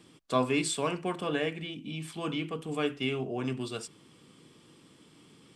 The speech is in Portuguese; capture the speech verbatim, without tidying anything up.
Talvez só em Porto Alegre e Floripa tu vai ter ônibus assim.